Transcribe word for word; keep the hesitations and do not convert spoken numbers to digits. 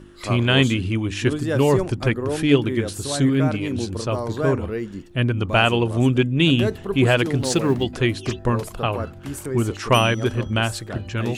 eighteen ninety, he was shifted north to take the field against the Sioux Indians in South Dakota, and in the Battle of Wounded Knee, he had a considerable taste of burnt powder with a tribe that had massacred General